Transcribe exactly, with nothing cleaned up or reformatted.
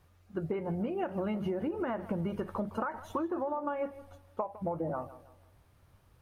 Der binne mear lingeriemerken dy't it kontrakt slute wolle mei it topmodel.